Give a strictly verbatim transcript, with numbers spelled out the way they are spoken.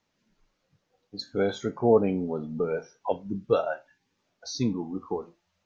His first recording was "Birth of the Bud", a single recording.